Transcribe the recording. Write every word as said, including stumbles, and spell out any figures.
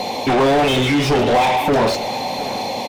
You wear an unusual black force.